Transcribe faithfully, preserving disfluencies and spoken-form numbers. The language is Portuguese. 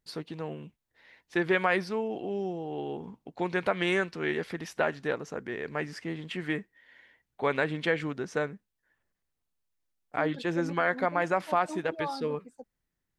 Só que não. Você vê mais o, o, o contentamento e a felicidade dela, sabe? É mais isso que a gente vê quando a gente ajuda, sabe? A Sim, gente às porque vezes muita, marca muita mais a gente fica face da ansiosa, pessoa.